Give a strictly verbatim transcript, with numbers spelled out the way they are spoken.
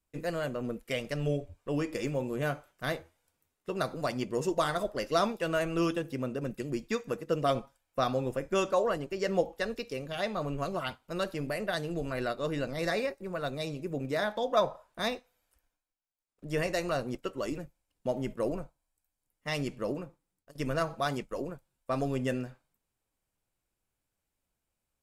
cái nơi mà mình kèn canh mua, lưu ý kỹ mọi người ha. Đấy, lúc nào cũng vậy, nhịp rổ số ba nó khốc liệt lắm, cho nên em đưa cho chị mình để mình chuẩn bị trước về cái tinh thần, và mọi người phải cơ cấu là những cái danh mục, tránh cái trạng thái mà mình hoảng loạn nên nó chìm bán ra những vùng này là có khi là ngay đấy á, nhưng mà là ngay những cái vùng giá tốt đâu. Đấy, chị thấy đây là nhịp tích lũy này, một nhịp rủ nè, hai nhịp rủ nè, chị mình thấy không, ba nhịp rủ nè, và mọi người nhìn nè,